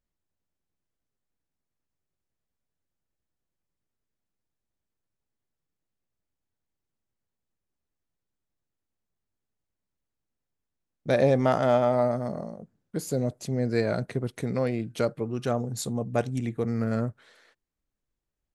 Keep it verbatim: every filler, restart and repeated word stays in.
Beh, eh, ma eh, questa è un'ottima idea, anche perché noi già produciamo, insomma, barili con,